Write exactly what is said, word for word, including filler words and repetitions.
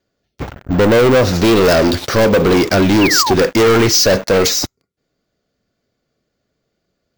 The name of Vinland probably alludes to the early settlers.